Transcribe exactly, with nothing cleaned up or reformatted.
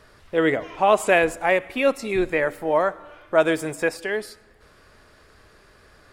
There we go. Paul says, I appeal to you, therefore, brothers and sisters,